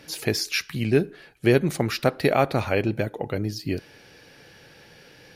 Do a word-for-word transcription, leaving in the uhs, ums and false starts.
Festspiele werden vom Stadttheater Heidelberg organisiert.